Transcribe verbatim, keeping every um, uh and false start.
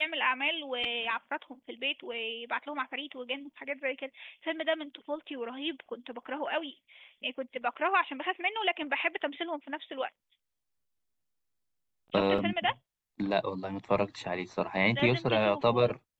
يعمل اعمال وعفراتهم في البيت ويبعت لهم عفاريت وجن وحاجات زي كده. الفيلم ده من طفولتي ورهيب، كنت بكرهه قوي، يعني كنت بكرهه عشان بخاف منه لكن بحب تمثيلهم في نفس الوقت. شفت أه الفيلم ده؟ لا والله ما اتفرجتش عليه الصراحة. يعني انت لازم يسرا تشوفه. يعتبر